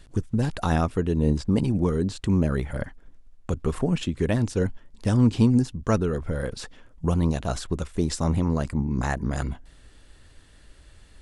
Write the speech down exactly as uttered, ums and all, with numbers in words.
With that I offered in as many words to marry her. But before she could answer, down came this brother of hers, running at us with a face on him like a madman.